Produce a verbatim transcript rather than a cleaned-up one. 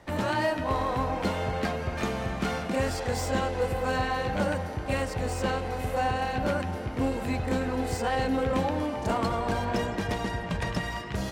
Vraiment, qu'est-ce que ça peut faire? Qu'est-ce que ça peut faire? Pourvu que l'on s'aime longtemps.